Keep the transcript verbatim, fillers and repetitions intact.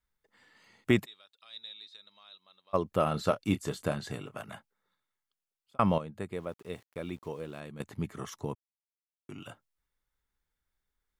pitivät aineellisen maailman valtaansa itsestäänselvänä. Samoin tekevät ehkä likoeläimet mikroskoopilla.